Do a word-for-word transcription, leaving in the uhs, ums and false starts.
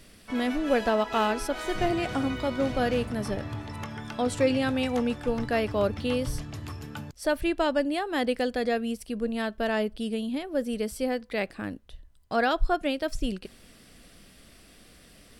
मैं हूं वर्दा वकार। सबसे पहले अहम खबरों पर एक नज़र। ऑस्ट्रेलिया में ओमिक्रॉन का एक और केस। सफरी पाबंदियां मेडिकल तजावीज़ की बुनियाद पर आयद की गई हैं, वज़ीर सेहत ग्रेग हंट। और अब खबरें तफसील के।